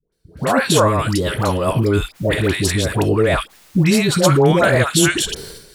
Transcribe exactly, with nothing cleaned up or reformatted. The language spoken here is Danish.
Crash Runner, de er kommet op med alle disse store. Disse tre måneder er søs.